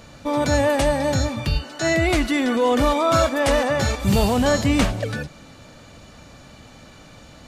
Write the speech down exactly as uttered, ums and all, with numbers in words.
এই জীৱনৰে মোহন আজি